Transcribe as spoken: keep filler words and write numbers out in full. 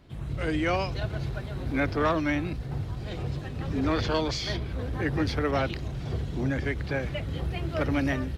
Jo, naturalment, no sols he conservat un efecte permanent,